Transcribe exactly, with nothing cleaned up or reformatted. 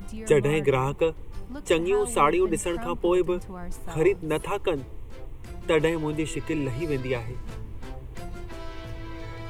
जॾहिं ग्राहक चङियूं साड़ियूं ॾिसण खां पोइ बि ख़रीद नथा कनि, तॾहिं मुंहिंजी शिकिल लही वेंदी आहे।